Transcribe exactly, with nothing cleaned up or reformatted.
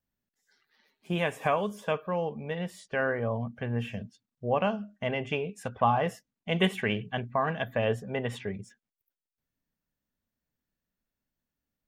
He has held several ministerial positions: Water, Energy, Supplies, Industry and Foreign Affairs Ministries.